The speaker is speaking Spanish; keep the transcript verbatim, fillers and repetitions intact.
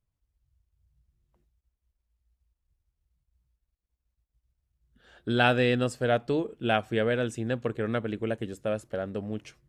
La de Nosferatu la fui a ver al cine porque era una película que yo estaba esperando mucho.